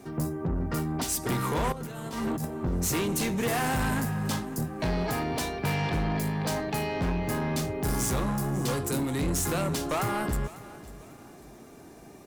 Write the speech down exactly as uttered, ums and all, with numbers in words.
С приходом сентября золотом листопад.